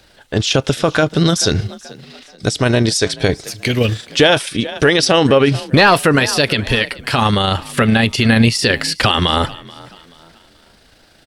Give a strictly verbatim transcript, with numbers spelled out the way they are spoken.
and shut the fuck up and listen. That's my ninety-six pick. That's a good one. Jeff, bring us home, Bubby. Now for my second pick, comma, from nineteen ninety-six, comma.